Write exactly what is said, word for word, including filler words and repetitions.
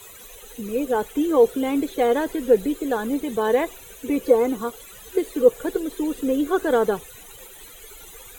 में रातीं ऑकलैंड शैह्रा च गड्डी चलाने दे बारै बेचैन हा ते सुरक्खत मसूस नेईं हा करा दा।